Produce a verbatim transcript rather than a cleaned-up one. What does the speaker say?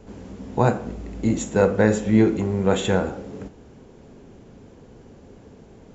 What is the best view in Russia